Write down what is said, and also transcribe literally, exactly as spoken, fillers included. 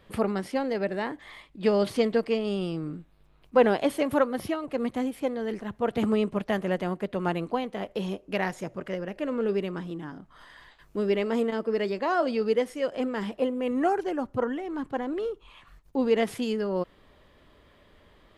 Formación, de verdad. Yo siento que, bueno, esa información que me estás diciendo del transporte es muy importante, la tengo que tomar en cuenta. Eh, gracias, porque de verdad que no me lo hubiera imaginado. Me hubiera imaginado que hubiera llegado y hubiera sido, es más, el menor de los problemas para mí hubiera sido